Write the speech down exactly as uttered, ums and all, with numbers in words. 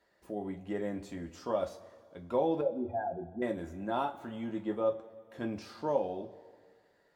before we get into trust. A goal that we have, again, is not for you to give up control